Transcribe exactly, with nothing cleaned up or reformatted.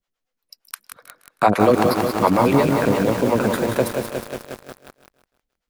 Carlota, Amalia, terminó como regenta.